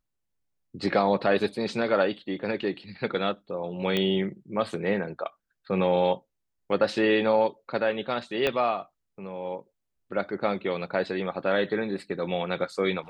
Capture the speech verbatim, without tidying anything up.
時間を大切にしながら生きていかなきゃいけないのかなとは思いますね、なんか。その、私の課題に関して言えば、その、ブラック環境の会社で今働いてるんですけども、なんかそういうの